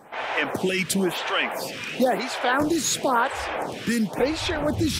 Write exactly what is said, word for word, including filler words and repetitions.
and play to his strengths. Yeah, he's found his spots, been patient with his